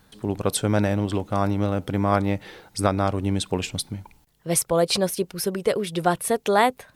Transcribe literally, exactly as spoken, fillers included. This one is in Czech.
Spolupracujeme nejen s lokálními, ale primárně s nadnárodními společnostmi. Ve společnosti působíte už dvacet let.